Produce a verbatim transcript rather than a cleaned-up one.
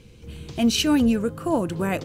ensuring you record where it